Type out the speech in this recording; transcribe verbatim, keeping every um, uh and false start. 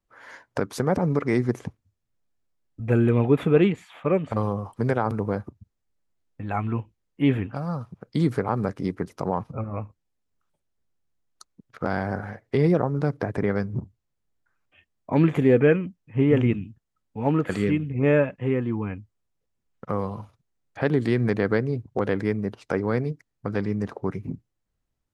طيب سمعت عن برج ايفل؟ ده اللي موجود في باريس فرنسا. اه، مين اللي عامله بقى؟ اللي عاملوه ايفل. اه، ايفل. عندك ايفل طبعا. اه. فا ايه هي العملة بتاعت اليابان؟ عملة اليابان هي مم. لين، وعملة الين. الصين هي هي اليوان. اه، هل الين الياباني ولا الين التايواني ولا الين الكوري؟